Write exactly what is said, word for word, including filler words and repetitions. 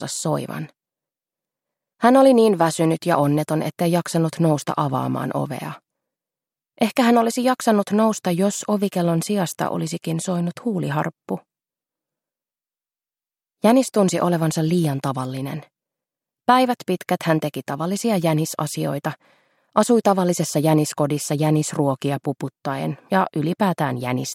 soivan. Hän oli niin väsynyt ja onneton, ettei jaksanut nousta avaamaan ovea. Ehkä hän olisi jaksanut nousta, jos ovikellon sijasta olisikin soinut huuliharppu. Jänis tunsi olevansa liian tavallinen. Päivät pitkät hän teki tavallisia jänisasioita, asui tavallisessa jäniskodissa jänisruokia puputtaen ja ylipäätään jänisteli.